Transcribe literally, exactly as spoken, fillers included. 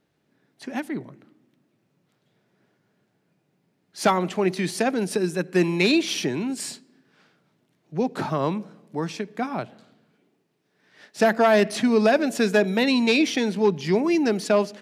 To everyone. Psalm twenty-two seven says that the nations will come worship God. Zechariah two eleven says that many nations will join themselves